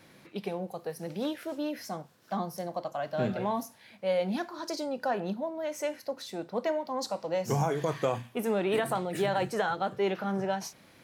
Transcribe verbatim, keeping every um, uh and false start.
意見多かったですね。ビーフビーフさん、男性の方からいただいてます、はい。えー、にひゃくはちじゅうにかい日本の エスエフ 特集とても楽しかったです。わあ、よかった。いつもよりイラさんのギアが一段上がっている感じがし